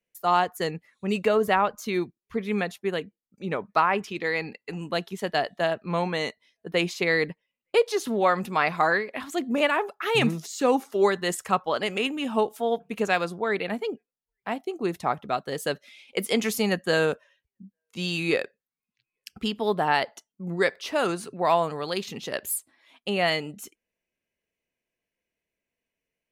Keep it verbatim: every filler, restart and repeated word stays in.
thoughts. And when he goes out to pretty much be like, you know, bye, Teeter. And, and like you said, that that moment that they shared, it just warmed my heart. I was like, man, I'm, I am mm-hmm. so for this couple. And it made me hopeful because I was worried. And I think, I think we've talked about this of, it's interesting that the, the people that Rip chose were all in relationships. And